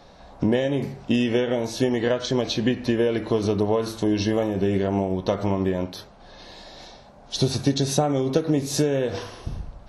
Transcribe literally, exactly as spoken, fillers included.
Meni i verujem svim igračima će biti veliko zadovoljstvo i uživanje da igramo u takvom ambijentu. Što se tiče same utakmice,